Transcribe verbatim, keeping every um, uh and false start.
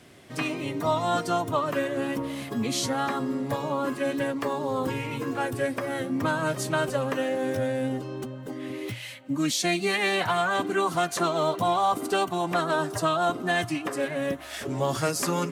ما دوباره میشم ما دل ما اینقدر همت نداره گوشه ابرو حتی آفتاب و مهتاب ندیده ماه از اون